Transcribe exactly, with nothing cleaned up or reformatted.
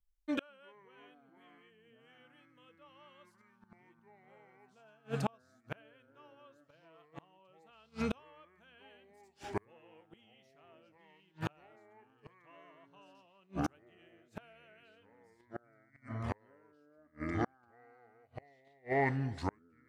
Let us bend our spare hours and our pains, for we shall be past it a hundred years hence. Hundred